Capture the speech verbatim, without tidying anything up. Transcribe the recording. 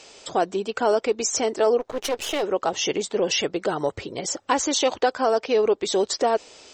სხვა დიდი ქალაქების ცენტრალურ ქუჩებში ევროკავშირის დროშები გამოფინეს. ასე შეხვდა ქალაქი ევროპის ოცდაათი